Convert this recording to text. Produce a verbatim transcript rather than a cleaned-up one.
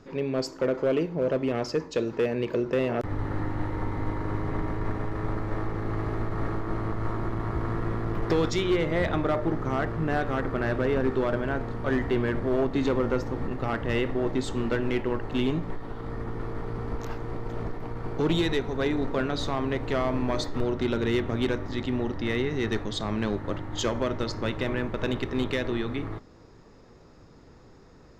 इतनी मस्त कड़क वाली। और अब यहाँ से चलते हैं, निकलते हैं यहाँ। तो जी ये है अमरापुर घाट, नया घाट बना है भाई हरिद्वार में ना, अल्टीमेट, बहुत ही ज़बरदस्त घाट है ये, बहुत ही सुंदर, नीट और क्लीन। और ये देखो भाई ऊपर ना सामने क्या मस्त मूर्ति लग रही है, भगीरथ जी की मूर्ति है ये ये देखो सामने ऊपर, ज़बरदस्त भाई। कैमरे में पता नहीं कितनी कैद हुई होगी।